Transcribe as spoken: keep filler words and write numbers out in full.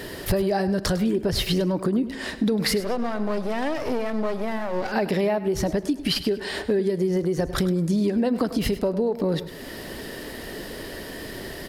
Enfin, à notre avis, il n'est pas suffisamment connu. Donc c'est vraiment un moyen, et un moyen euh, agréable et sympathique, puisqu'il euh, y a des, des après-midi, même quand il ne fait pas beau, on peut